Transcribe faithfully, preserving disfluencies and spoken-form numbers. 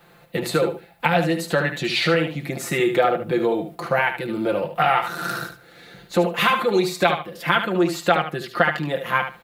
And so as it started to shrink, you can see it got a big old crack in the middle. Ugh. So how can we stop this? How can we stop this cracking that happens?